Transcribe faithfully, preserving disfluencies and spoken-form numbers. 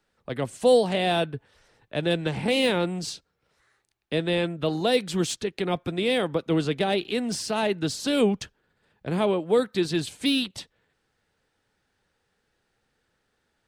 like a full head, and then the hands, and then the legs were sticking up in the air, but there was a guy inside the suit, and how it worked is his feet